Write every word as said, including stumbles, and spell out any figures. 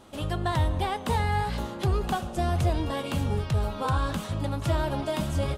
이리 것만 같아 흠뻑 젖은 발이 무거워 내 맘처럼 됐지